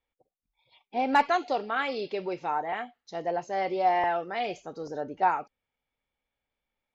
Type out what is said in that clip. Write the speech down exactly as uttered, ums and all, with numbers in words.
Eh, ma tanto ormai che vuoi fare, eh? Cioè, della serie ormai è stato sradicato.